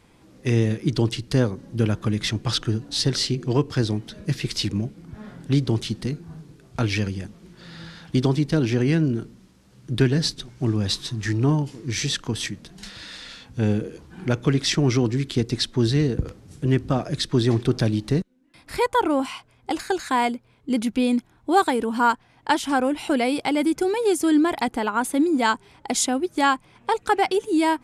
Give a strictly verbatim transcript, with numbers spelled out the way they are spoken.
et identitaire de la collection, parce que celle-ci représente effectivement l'identité algérienne. L'identité algérienne de l'Est en l'Ouest, du Nord jusqu'au Sud. Euh, la collection aujourd'hui qui est exposée n'est pas exposée en totalité. خيط الروح، الخلخال، الجبين وغيرها أشهر الحلي الذي تميز المرأة العاصمية، الشاوية، القبائلية